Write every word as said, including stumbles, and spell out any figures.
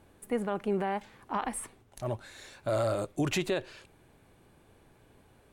s velkým V a S. Ano, určitě